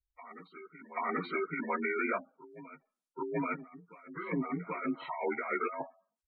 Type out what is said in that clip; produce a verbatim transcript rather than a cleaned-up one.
อ่านหนังสือที่อ่านหนังสือที่วันนี้หรือยังรู้ไหมรู้ไหมเรื่องนั้นกลายเป็นข่าวใหญ่ไปแล้ว